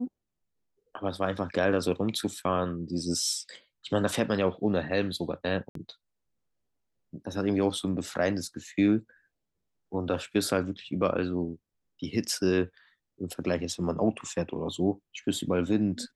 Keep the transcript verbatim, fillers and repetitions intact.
Aber es war einfach geil, da so rumzufahren. Dieses, ich meine, da fährt man ja auch ohne Helm sogar, ne? Und das hat irgendwie auch so ein befreiendes Gefühl. Und da spürst du halt wirklich überall so die Hitze im Vergleich, jetzt wenn man Auto fährt oder so. Spürst überall Wind.